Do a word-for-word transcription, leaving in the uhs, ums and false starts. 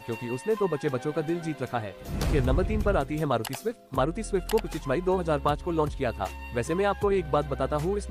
क्योंकि उसने तो बच्चे बच्चों का दिल जीत रखा है। फिर नंबर तीन पर आती है मारुति स्विफ्ट। मारुति स्विफ्ट को पच्चीस मई दो हज़ार पाँच को लॉन्च किया था। वैसे मैं आपको एक बात बताता हूँ,